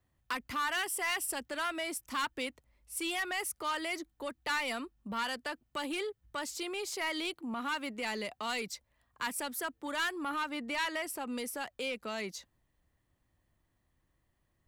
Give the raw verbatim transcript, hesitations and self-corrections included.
अठारह सए सत्रह मे स्थापित C M S college Kottayam भारतक पहिल पश्चिमी शैलीक महाविद्यालय अछि आ सबसँ पुरान महाविद्यालय सबमे सँ एक अछि।